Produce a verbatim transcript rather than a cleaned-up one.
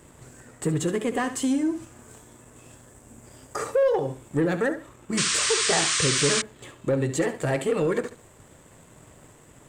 Did Matilda get that to you? Cool! Remember, we took that picture when Magenta came over to